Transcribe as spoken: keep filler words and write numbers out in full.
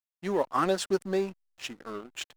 You are honest with me?" she urged.